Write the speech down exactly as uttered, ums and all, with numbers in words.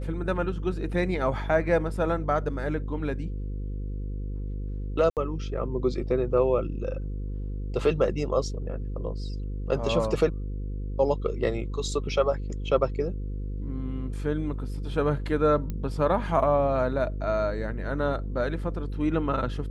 الفيلم ده ملوش جزء تاني او حاجة مثلا بعد ما قال الجملة دي؟ لا ملوش يا عم جزء تاني، ده هو ال... ده فيلم قديم اصلا يعني خلاص. انت شفت اه. فيلم والله يعني قصته شبه كده شبه كده؟ مم، فيلم قصته شبه كده بصراحة آه لا آه يعني انا بقالي فترة طويلة ما شفت